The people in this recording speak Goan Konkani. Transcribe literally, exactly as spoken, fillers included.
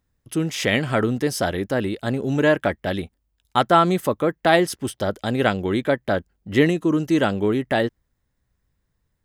वचून शेण हाडून तें सारयतालीं आनी उमऱ्यार काडटालीं. आतां आमी फकत टायल्स पुसतात आनी रांगोळी काडटात, जेणें करून ती रांगोळी टायल